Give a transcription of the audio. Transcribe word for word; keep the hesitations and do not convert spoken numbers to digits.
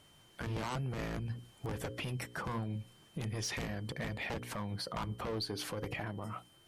A young man with a pink comb in his hand and headphones on poses for the camera.